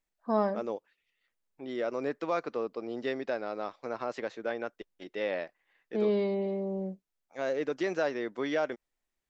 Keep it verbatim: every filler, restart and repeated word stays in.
はい。あの、に、あの、ネットワークと、と人間みたいな、な、な話が主題になっていて、えっえと、ー、あえっと、現在でいう ブイアール